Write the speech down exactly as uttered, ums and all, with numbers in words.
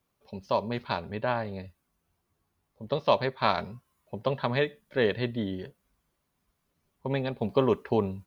ผมสอบไม่ผ่านไม่ได้ไงผมต้องสอบให้ผ่านผมต้องทำให้เกรดให้ดีเพราะไม่งั้นผมก็หลุดทุน